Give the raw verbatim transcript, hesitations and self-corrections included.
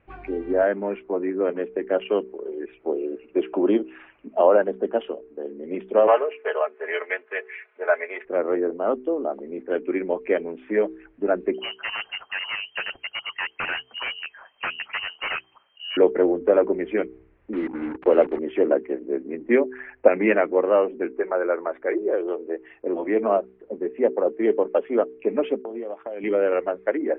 que ya hemos podido en este caso pues pues descubrir, ahora en este caso del ministro Ábalos, pero anteriormente de la ministra Reyes Maroto, la ministra de Turismo, que anunció durante... Lo preguntó a la comisión y fue la comisión la que desmintió. También acordados del tema de las mascarillas, donde el gobierno decía por activa y por pasiva que no se podía bajar el I V A de las mascarillas.